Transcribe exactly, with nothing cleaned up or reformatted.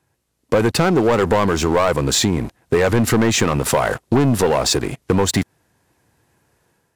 By the time the water bombers arrive on the scene, they have information on the fire, wind velocity, the most